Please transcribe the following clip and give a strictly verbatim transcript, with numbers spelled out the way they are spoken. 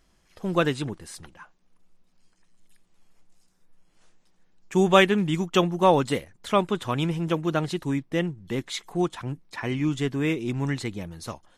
통과되지 못했습니다. 조 바이든 미국 정부가 어제 트럼프 전임 행정부 당시 도입된 멕시코 장, 잔류 제도에 의문을 제기하면서